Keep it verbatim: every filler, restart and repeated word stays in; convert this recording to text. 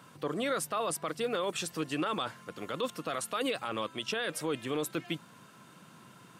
Турнира стало спортивное общество «Динамо». В этом году в Татарстане оно отмечает свой девяносто пятый